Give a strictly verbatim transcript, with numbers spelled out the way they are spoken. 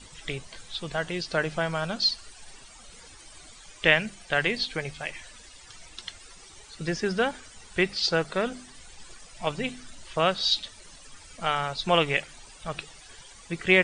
fifteenth. So that is thirty-five minus ten, that is twenty-five. So this is the pitch circle of the first uh, smaller gear. Okay, we create